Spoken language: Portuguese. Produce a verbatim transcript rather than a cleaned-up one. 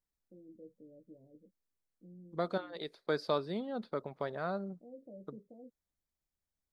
ainda tem a viagem. Bacana. E E tu foi sozinho ou tu foi acompanhado? então, eu fui sozinha.